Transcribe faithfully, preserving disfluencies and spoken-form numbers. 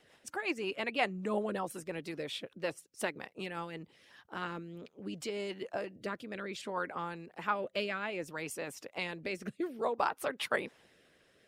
It's crazy. And again, no one else is going to do this sh- this segment, you know. And um, we did a documentary short on how A I is racist and basically robots are trained.